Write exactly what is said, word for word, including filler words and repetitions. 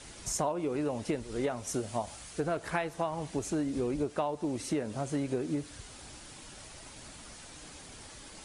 少有一种建筑的样式哈，所以它的开窗不是有一个高度线，它是一个一。